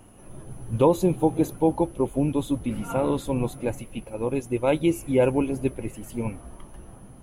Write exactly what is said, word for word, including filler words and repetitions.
Dos enfoques poco profundos utilizados son los clasificadores de valles y árboles de precisión.